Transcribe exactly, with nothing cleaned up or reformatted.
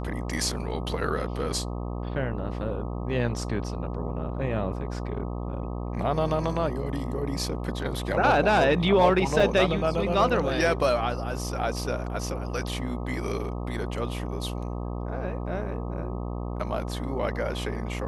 pretty decent role player at best. Fair enough. Uh, yeah, and Scoot's the number one. Uh, yeah, I'll take Scoot. No, no, no, no, no. You already, you already said Pajemski. Nah, nah. And you already said that you swing the other way. Yeah, but I, I, I said, I said, I let you be the, be the judge for this one. All right, all right, all right. Am I too? I got Shane Sharp.